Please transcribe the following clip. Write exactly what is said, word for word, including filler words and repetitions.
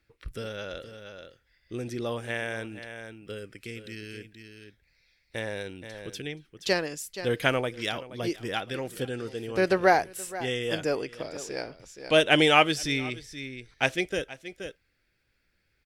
the, the Lindsay Lohan and the the gay the, dude. The gay dude. And, and what's her name? What's her Janice. Janice. They're kind of like the out, like, like the out, they don't fit in with anyone. They're the rats. They're the rats. Yeah, yeah, yeah. In Deadly Class, yeah. yeah. But I mean, obviously, I, mean, obviously, I think that I think that